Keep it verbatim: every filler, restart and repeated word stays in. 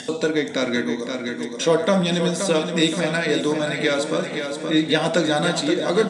सत्तर का एक टारगेट होगा। टारगेट होगा शॉर्ट टर्म यानी एक महीना या दो महीने के आसपास यहाँ तक जाना चाहिए। अगर